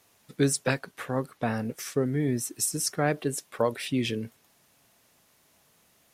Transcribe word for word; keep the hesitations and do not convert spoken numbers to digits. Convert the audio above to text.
Uzbek prog band Fromuz is described as prog fusion.